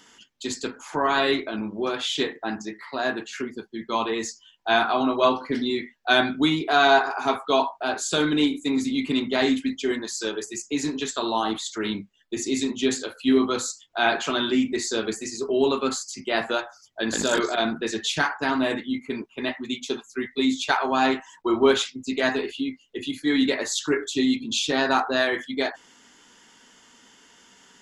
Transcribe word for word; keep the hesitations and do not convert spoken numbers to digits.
just to pray and worship and declare the truth of who God is. Uh, I want to welcome you. Um, we uh, have got uh, so many things that you can engage with during this service. This isn't just a live stream. This isn't just a few of us uh, trying to lead this service. This is all of us together. And so um, there's a chat down there that you can connect with each other through. Please chat away. We're worshiping together. If you if you feel you get a scripture, you can share that there. If you get